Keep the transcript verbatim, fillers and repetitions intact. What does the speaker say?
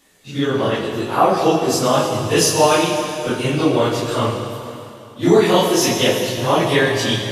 Be reminded that our hope is not in this body, but in the one to come. Your health is a gift, not a guarantee.